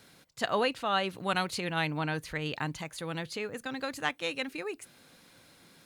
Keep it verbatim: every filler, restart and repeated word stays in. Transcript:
to oh eight five, one oh two nine, one oh three, and Texter one oh two is going to go to that gig in a few weeks.